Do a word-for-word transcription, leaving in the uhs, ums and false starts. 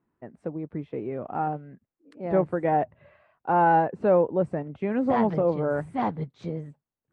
So we appreciate you. Um, yes. Don't forget. Uh, so listen, June is Savages, almost over. Savages.